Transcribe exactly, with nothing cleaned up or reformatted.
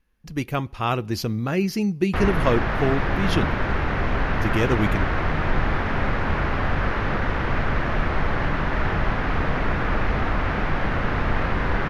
to become part of this amazing beacon of hope called Vision. Together we can